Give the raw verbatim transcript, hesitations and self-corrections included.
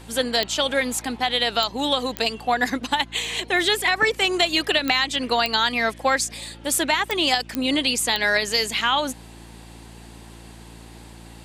in the children's competitive uh, hula hooping corner, but there's just everything that you could imagine going on here. Of course, the Sabathani uh, Community Center is, is housed